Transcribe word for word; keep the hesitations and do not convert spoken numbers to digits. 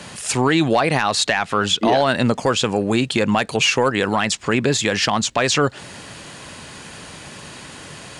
three White House staffers yeah. all in, in the course of a week. You had Michael Short, you had Reince Priebus, you had Sean Spicer.